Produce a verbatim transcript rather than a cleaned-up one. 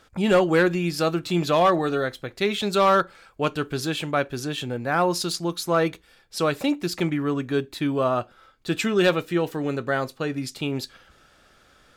you know, where these other teams are, where their expectations are, what their position-by-position analysis looks like. So I think this can be really good to uh, to truly have a feel for when the Browns play these teams.